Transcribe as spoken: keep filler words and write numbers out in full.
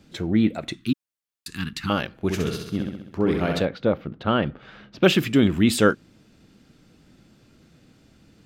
to read up to eight at a time, which was, you know, pretty high-tech stuff for the time, especially if you're doing research.